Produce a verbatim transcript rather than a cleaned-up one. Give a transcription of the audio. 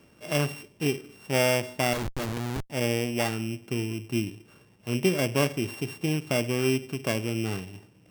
S eight four five seven O one two D and date of birth is sixteen February two thousand nine.